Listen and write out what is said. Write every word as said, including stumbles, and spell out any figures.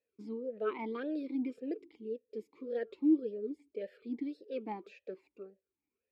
So war er langjähriges Mitglied des Kuratoriums der Friedrich-Ebert-Stiftung.